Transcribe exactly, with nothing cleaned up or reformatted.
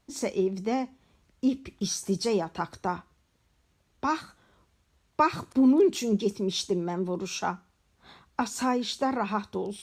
ise evde ip istice yatakta. Bax, bax bunun üçün getmişdim mən vuruşa. Asayişdə rahat olsun.